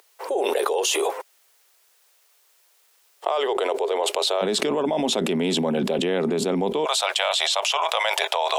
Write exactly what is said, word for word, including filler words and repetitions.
Un negocio. Algo que no podemos pasar es que lo armamos aquí mismo en el taller, desde el motor hasta el chasis, absolutamente todo.